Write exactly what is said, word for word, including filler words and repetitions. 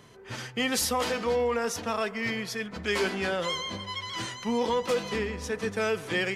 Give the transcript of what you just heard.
Il sentait bon l'asparagus et le bégonia. Pour empoter, c'était un véritable